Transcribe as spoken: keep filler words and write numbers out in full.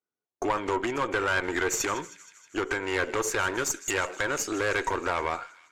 Cuando vino de la emigración, yo tenía doce años y apenas le recordaba.